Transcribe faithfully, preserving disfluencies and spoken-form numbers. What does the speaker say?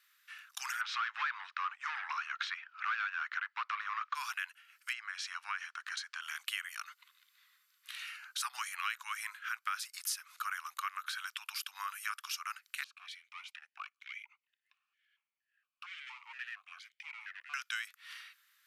Kun hän sai vaimoltaan joululahjaksi Rajajääkäri-pataljona kahden viimeisiä vaiheita käsitelleen kirjan. Samoihin aikoihin hän pääsi itse Karjalan kannakselle tutustumaan jatkosodan keskeisiin taistelupaikkoihin. Tuolloin on enempiänsä tiedonjano yltyi